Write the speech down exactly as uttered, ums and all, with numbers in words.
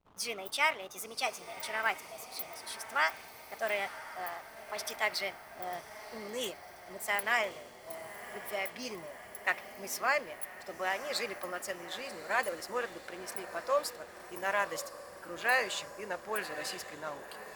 Джина и Чарли, эти замечательные, очаровательные совершенно существа, которые э, почти так же э, умны, эмоциональны, э, любвеобильны, как мы с вами, чтобы они жили полноценной жизнью, радовались, может быть, принесли потомство и на радость окружающим, и на пользу российской науке.